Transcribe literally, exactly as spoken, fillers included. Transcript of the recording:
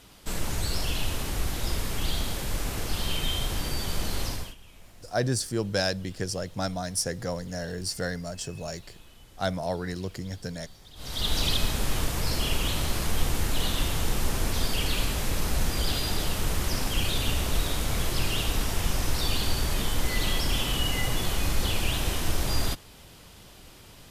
I just feel bad because like my mindset going there is very much of like, I'm already looking at the next.